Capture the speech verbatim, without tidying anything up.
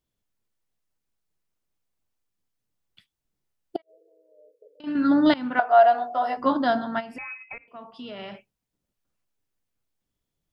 Não lembro agora, não tô recordando, mas eu sei qual que é.